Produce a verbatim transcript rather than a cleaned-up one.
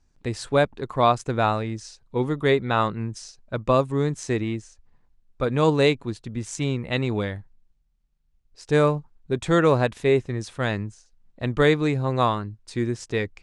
They swept across the valleys, over great mountains, above ruined cities, but no lake was to be seen anywhere. Still, the turtle had faith in his friends, and bravely hung on to the stick.